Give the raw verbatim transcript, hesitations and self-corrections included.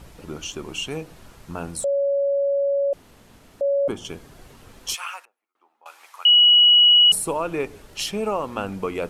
داشته باشه منظور بشه. چه هدفی رو دنبال میکنه؟ سوال چرا من باید